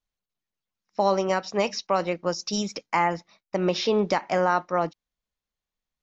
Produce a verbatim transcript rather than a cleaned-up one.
Falling Up's next project was teased as the Machine Da Ella project.